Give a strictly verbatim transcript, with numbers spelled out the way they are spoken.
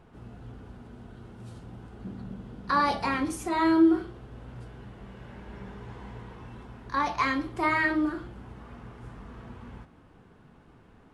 I am Sam. I am Tam.